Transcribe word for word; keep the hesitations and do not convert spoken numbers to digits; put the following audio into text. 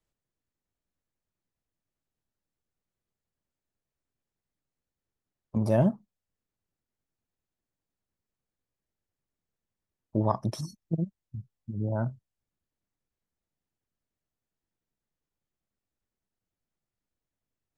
¿Ya? Guau, entonces, ya.